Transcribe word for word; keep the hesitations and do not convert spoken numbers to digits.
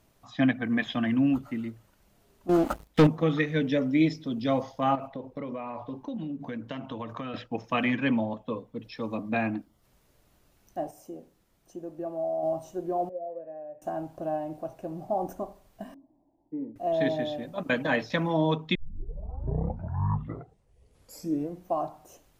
per me sono inutili. Mm. Sono cose che ho già visto, già ho fatto, ho provato. Comunque intanto qualcosa si può fare in remoto, perciò va bene. Eh sì, ci dobbiamo, ci dobbiamo muovere sempre in qualche modo. Sì, eh... sì, sì, sì. Vabbè, dai, siamo ottimisti. Sì, infatti.